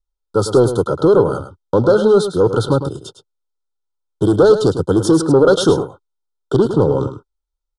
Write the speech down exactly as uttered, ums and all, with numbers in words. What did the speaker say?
достоинство которого он даже не успел просмотреть. «Передайте это полицейскому врачу!» — крикнул он.